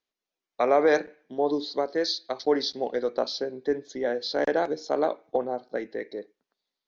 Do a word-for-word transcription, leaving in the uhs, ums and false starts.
Halaber, moduz batez aforismo edota sententzia esaera bezala onar daiteke.